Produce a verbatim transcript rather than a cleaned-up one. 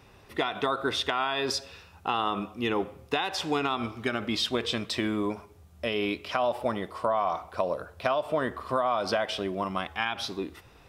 We've got darker skies, um, you know, that's when I'm gonna be switching to a California Craw color. California Craw is actually one of my absolute